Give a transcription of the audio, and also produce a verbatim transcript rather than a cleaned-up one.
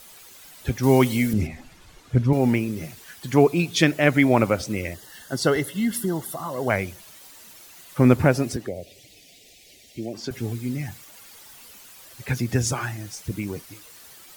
to draw you near, to draw me near, to draw each and every one of us near. And so if you feel far away from the presence of God, he wants to draw you near because he desires to be with you.